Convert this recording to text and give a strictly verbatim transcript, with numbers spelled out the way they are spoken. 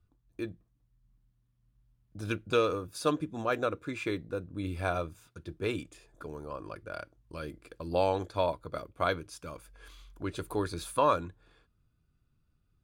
it the the some people might not appreciate that we have a debate going on like that, like a long talk about private stuff, which of course is fun.